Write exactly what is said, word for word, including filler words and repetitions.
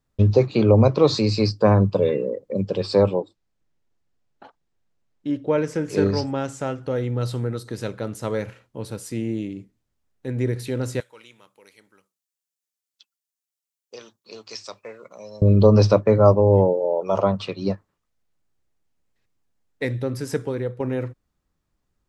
veinte kilómetros, sí, sí está entre, entre cerros. ¿Y cuál es el cerro Es, más alto ahí más o menos que se alcanza a ver? O sea, sí, en dirección hacia Colima, por ejemplo. el, el que está pe- en donde está pegado la ranchería. Entonces se podría poner